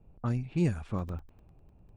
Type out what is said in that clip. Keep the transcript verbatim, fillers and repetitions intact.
I hear, Father.